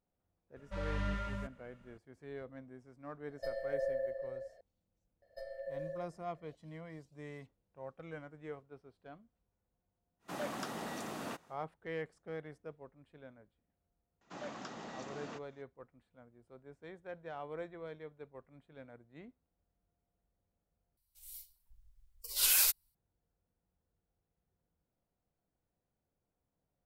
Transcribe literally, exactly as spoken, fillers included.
That is the way in which you can write this. You see, I mean, this is not very surprising because n plus half h nu is the total energy of the system, half k x square is the potential energy, average value of potential energy. So, this says that the average value of the potential energy